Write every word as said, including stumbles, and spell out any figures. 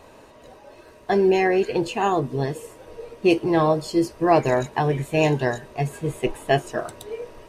Unmarried and childless, he acknowledged his brother Alexander as his successor.